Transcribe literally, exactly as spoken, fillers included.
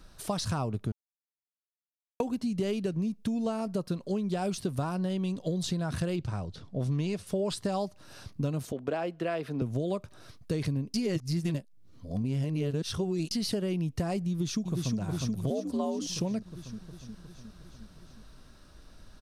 vastgehouden kunnen. Ook het idee dat niet toelaat dat een onjuiste waarneming ons in haar greep houdt. Of meer voorstelt dan een voorbij drijvende wolk tegen een om je heen de schoeïsche sereniteit die we zoeken vandaag. Wolkloos, zonnig.